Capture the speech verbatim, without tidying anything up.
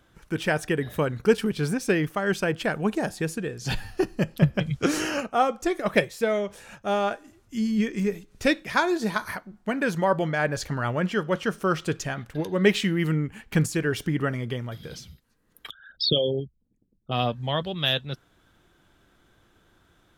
The chat's getting fun. Glitchwitch, is this a fireside chat? Well, yes, yes, it is. um, take okay. So, uh, you, you take how does how, when does Marble Madness come around? When's your what's your first attempt? What, what makes you even consider speedrunning a game like this? So, uh, Marble Madness